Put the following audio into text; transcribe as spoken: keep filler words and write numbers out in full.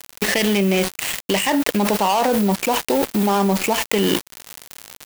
خير للناس لحد ما تتعارض مصلحته مع مصلحة